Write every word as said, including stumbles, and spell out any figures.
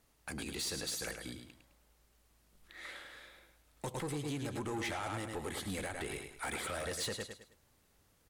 Nikdy se neztratí. Odpovědi nebudou žádné povrchní rady a rychlé recepty.